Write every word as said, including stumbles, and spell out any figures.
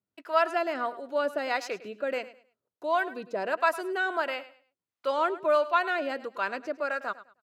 एक वर जालें हांव उबो आसां ह्या शेटीकडेन, कोण विचारपासून ना मरे. तोंड पळोवपा ना ह्या दुकानाचें परत हांव.